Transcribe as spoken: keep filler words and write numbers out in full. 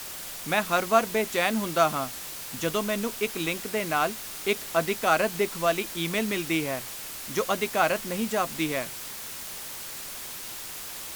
ਮੈਂ ਹਰ ਵਾਰ ਬੇਚੈਨ ਹੁੰਦਾ ਹਾਂ ਜਦੋਂ ਮੈਨੂੰ ਇੱਕ ਲਿੰਕ ਦੇ ਨਾਲ ਇੱਕ ਅਧਿਕਾਰਤ ਦਿੱਖ ਵਾਲੀ ਈਮੇਲ ਮਿਲਦੀ ਹੈ ਜੋ ਅਧਿਕਾਰਤ ਨਹੀਂ ਜਾਪਦੀ ਹੈ।